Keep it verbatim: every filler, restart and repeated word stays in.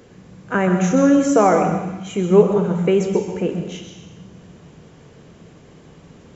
"I am truly sorry," she wrote on her Facebook page.